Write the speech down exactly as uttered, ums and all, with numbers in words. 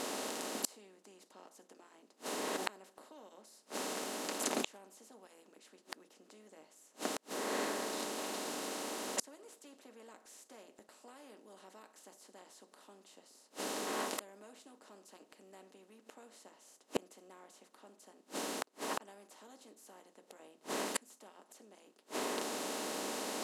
to these parts of the mind. And of course, trance is a way in which we, we can do this. So in this deeply relaxed state, the client will have access to their subconscious. Their emotional content can then be reprocessed into narrative content. And our intelligence side of the brain can start to make